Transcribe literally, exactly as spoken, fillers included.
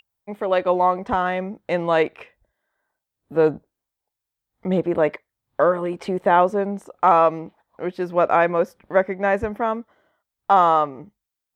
for like a long time in like the maybe like early two thousands, um, which is what I most recognize him from. Um,